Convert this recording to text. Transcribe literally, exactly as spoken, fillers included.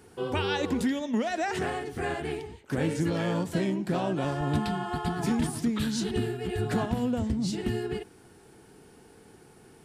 I can feel I'm ready. Ready, ready. Crazy little thing called love. This thing called love.